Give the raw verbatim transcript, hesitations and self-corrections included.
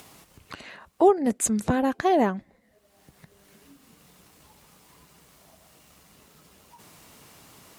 Ur nettemfraq ara.